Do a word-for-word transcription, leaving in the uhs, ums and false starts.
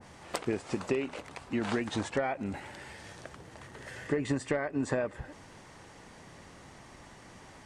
is to date your Briggs and Stratton. Briggs and Strattons have